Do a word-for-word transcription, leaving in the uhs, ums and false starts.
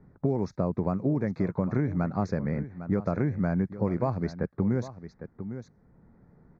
puolustautuvan uuden kirkon ryhmän asemeen, jota ryhmää nyt oli vahvistettu myös